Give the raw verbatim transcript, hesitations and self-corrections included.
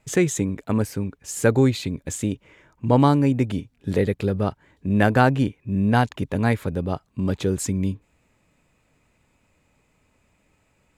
ꯏꯁꯩꯁꯤꯡ ꯑꯃꯁꯨꯡ ꯁꯒꯣꯏꯁꯤꯡ ꯑꯁꯤ ꯃꯃꯥꯡꯉꯩꯗꯒꯤ ꯂꯩꯔꯛꯂꯕ ꯅꯥꯒꯥꯒꯤ ꯅꯥꯠꯀꯤ ꯇꯉꯥꯏꯐꯗꯕ ꯃꯆꯜꯁꯤꯡꯅꯤ꯫